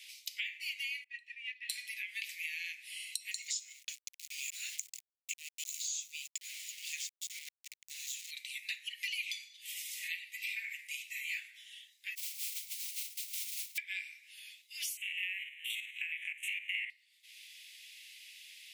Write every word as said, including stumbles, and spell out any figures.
عندي هدايا البدريه اللي غادي نعمل فيها هذيك الشويك الزهور ديالنا والمليحه. الملحه عندي هنايا